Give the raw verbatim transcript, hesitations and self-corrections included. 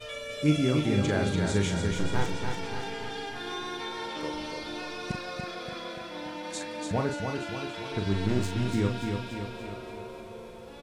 Ethiopian jazz musician. One is one is one is one is we use Ethiopia.